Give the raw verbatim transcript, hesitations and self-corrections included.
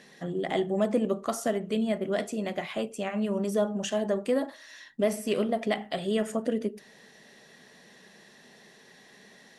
الالبومات اللي بتكسر الدنيا دلوقتي نجاحات يعني ونسب مشاهدة وكده. بس يقولك لا، هي فترة